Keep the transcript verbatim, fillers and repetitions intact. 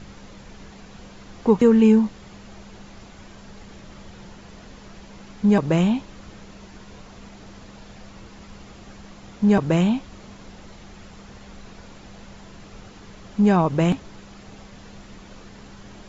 Cuộc phiêu lưu. Nhỏ bé. Nhỏ bé. Nhỏ bé.